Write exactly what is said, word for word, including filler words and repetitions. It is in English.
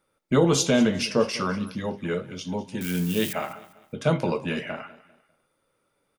The oldest standing structure in Ethiopia is located in Yeha, the Temple of Yeha.